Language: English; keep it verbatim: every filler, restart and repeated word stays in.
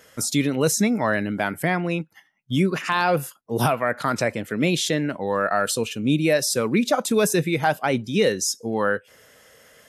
A student listening or an Inbound family, you have a lot of our contact information or our social media. So reach out to us if you have ideas or